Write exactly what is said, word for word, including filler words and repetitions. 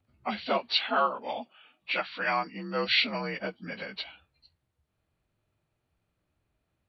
I felt terrible, Geoffrion emotionally admitted.